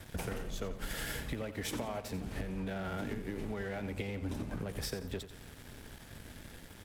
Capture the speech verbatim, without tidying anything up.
So if you like your spots and, and uh, where you're on the game, and like I said, just